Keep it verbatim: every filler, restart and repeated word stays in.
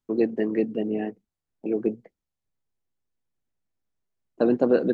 حلو جدا جدا يعني. حلو جدا. طب انت ب-